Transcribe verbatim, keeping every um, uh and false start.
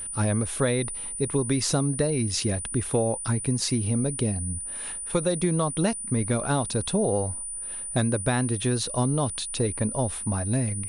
I am afraid it will be some days yet before I can see him again, for they do not let me go out at all, and the bandages are not taken off my leg.